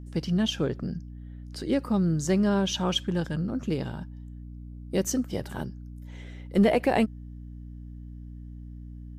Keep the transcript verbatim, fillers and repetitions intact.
Bettina Schulten. Zu ihr kommen Sänger, Schauspielerinnen und Lehrer. Jetzt sind wir dran. In der Ecke ein